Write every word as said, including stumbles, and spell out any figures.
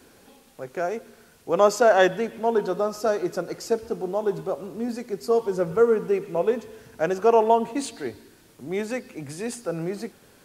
Okay? When I say a deep knowledge, I don't say it's an acceptable knowledge, but music itself is a very deep knowledge, and it's got a long history. Music exists, and music